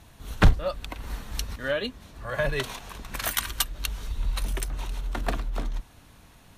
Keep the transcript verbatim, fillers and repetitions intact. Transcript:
So, you ready? Ready.